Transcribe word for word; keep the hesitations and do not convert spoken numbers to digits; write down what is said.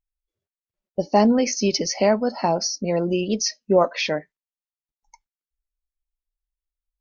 The family seat is Harewood House, near Leeds, Yorkshire.